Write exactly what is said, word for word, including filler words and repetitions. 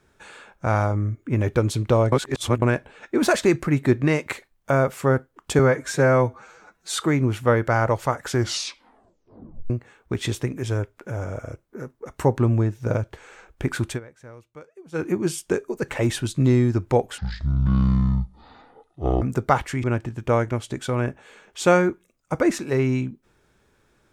Um, you know, done some diagnostics on it. It was actually a pretty good nick uh, for a two X L. Screen was very bad off axis, which I think is a uh, a problem with uh, Pixel two X Ls. But it was a, it was the, the case was new, the box was new, um, the battery when I did the diagnostics on it. So I basically